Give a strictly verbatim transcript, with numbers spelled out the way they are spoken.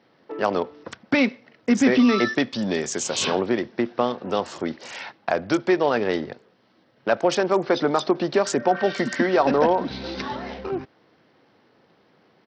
Yarno. P. Épipiné. Épipiné, c'est ça, c'est enlever les pépins d'un fruit. À deux P dans la grille. La prochaine fois que vous faites le marteau-piqueur, c'est Pampon Cucu, Yarno.